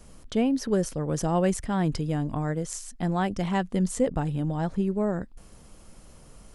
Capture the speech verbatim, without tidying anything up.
James Whistler was always kind to young artists and liked to have them sit by him while he worked.